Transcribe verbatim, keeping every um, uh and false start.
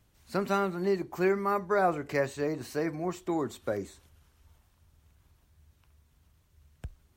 Sometimes I need to clear my browser cache to save more storage space.